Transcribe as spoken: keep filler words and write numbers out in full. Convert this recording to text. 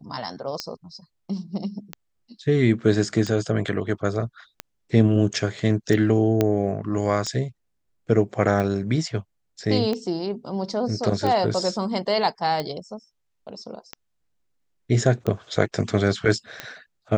malandrosos, no sé. Sí, pues es que sabes también que lo que pasa, que mucha gente lo, lo hace, pero para el vicio, ¿sí? Sí, sí, muchos, o Entonces, sea, porque pues, son gente de la calle, esos, por eso lo hacen. exacto, exacto. Entonces, pues,